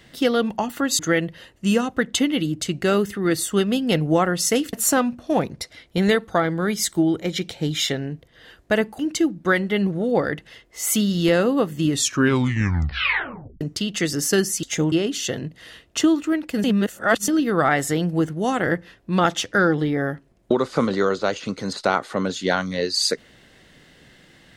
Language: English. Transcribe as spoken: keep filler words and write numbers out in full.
Killam offers children the opportunity to go through a swimming and water safety at some point in their primary school education. But according to Brendan Ward, C E O of the Australian Teachers Association, children can be familiarizing with water much earlier. Water familiarization can start from as young as six.